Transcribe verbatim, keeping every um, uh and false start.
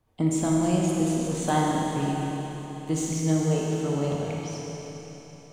In some ways, this is a silent creek. This is no wake for whalers.